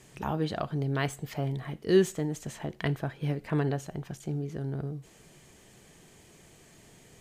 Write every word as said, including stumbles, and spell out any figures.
glaube ich, auch in den meisten Fällen halt ist, dann ist das halt einfach, hier kann man das einfach sehen wie so eine